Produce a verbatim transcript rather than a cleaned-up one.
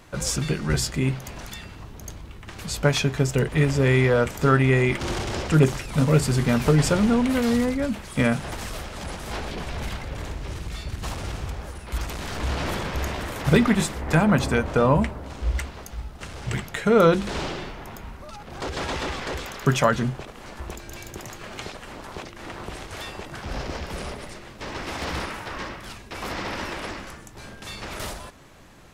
That's a bit risky. Especially because there is a uh, thirty-eight, thirty, no, what is this again? thirty-seven millimeter again? Yeah. I think we just damaged it though. We could. We're charging.